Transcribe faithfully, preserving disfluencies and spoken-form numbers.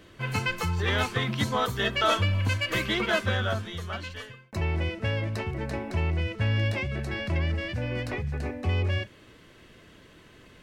C'est un fille qui porte temps et qui a fait la vie marcher.